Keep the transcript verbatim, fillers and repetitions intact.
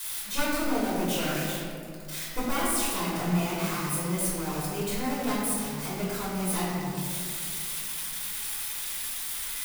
Gentlemen of the church, the best friend a man has in this world may turn against him and become his enemy.